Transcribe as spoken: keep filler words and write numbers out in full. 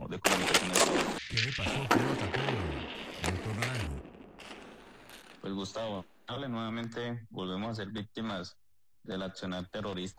descomunicación. ¿Qué pasó? ¿Qué lo atacó, doctor Naranjo? Pues Gustavo, nuevamente volvemos a ser víctimas del accionar terrorista.